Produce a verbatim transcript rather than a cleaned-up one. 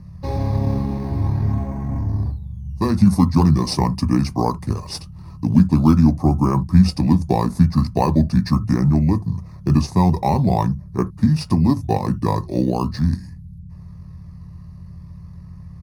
Thank you for joining us on today's broadcast. The weekly radio program Peace to Live By features Bible teacher Daniel Litton and is found online at peace to live by dot org.